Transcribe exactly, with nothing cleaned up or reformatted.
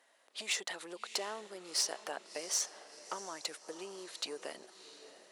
You should have looked down when you said that, Bess. I might have believed you then.